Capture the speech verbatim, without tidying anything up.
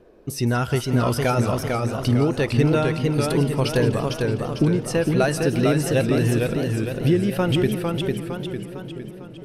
Die Nachrichten aus Gaza. Aus Gaza. Die Not der Kinder, der Kinder ist unvorstellbar. unvorstellbar. UNICEF leistet lebensrettende Hilfe. Wir liefern Spitzen.